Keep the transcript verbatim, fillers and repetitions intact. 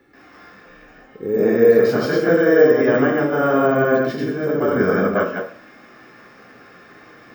Ε, σας έφερε η ανάγκη να τα επισκεφτείτε την πατρίδα, δεν υπάρχει.